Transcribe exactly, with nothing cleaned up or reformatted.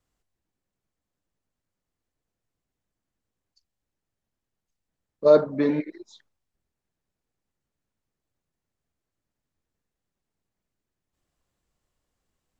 طيب بالنسبة